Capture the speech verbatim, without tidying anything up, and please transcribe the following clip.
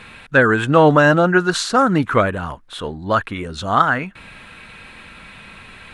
"There is no man under the sun," he cried out, "so lucky as I."